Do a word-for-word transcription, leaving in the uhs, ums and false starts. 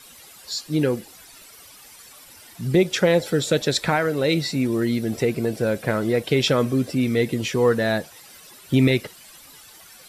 you know, big transfers such as Kyron Lacy were even taken into account. You had Kayshon Boutte making sure that he make